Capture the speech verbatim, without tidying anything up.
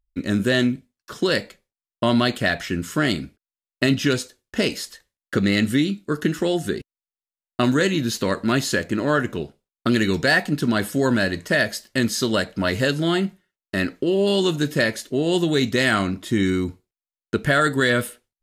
and then click on my caption frame and just paste. Command V or Control V. I'm ready to start my second article. I'm going to go back into my formatted text and select my headline and all of the text all the way down to the paragraph